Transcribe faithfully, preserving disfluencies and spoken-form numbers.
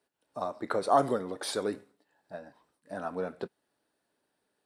uh, because I'm going to look silly, and, and I'm going to